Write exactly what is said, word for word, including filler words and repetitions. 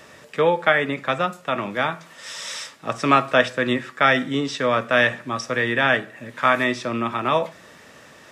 教会に飾ったのが集まった人に深い印象を与え、まあ、それ以来カーネーションの花を